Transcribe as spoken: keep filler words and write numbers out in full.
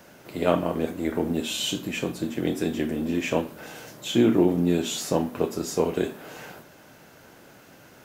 ja mam, jak i również trzy tysiące dziewięćset dziewięćdziesiąt, czy również są procesory